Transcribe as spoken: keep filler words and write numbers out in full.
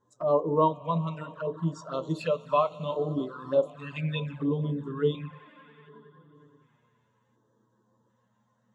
uh, around one hundred L Ps are Richard Wagner only. I have Der Ring, den die Belohnung, The Ring.